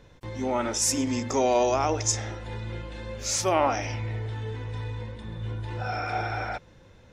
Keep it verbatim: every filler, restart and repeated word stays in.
You wanna see me go all out? Fine.